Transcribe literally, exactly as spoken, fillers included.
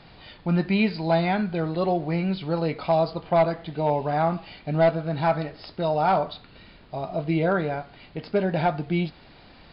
When the bees land, their little wings really cause the product to go around, and rather than having it spill out uh, of the area, it's better to have the bees